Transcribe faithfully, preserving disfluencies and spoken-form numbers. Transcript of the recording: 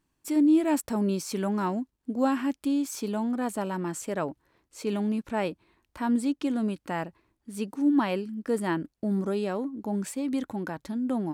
रायजोनि राजथावनि शिलंआव गुवाहाटी शिलं राजालामा सेराव शिलंनिफ्राय थामजि किल'मिटार जिगु माइल गोजान उम्रइआव गंसे बिरखं गाथोन दङ।